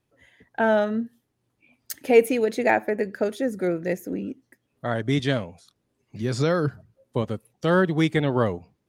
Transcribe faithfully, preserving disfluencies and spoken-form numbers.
Um, K T, what you got for the coaches group this week? All right, B Jones. Yes, sir. For the third week in a row,